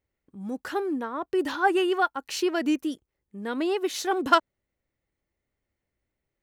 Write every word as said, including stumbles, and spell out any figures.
मुखं नापिधायैव अक्षिवदिति न मे विश्रम्भ।